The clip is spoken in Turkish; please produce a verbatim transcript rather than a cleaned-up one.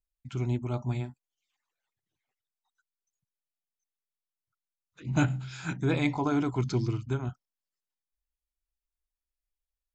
elektroniği bırakmayı. Ve en kolay öyle kurtulur, değil mi?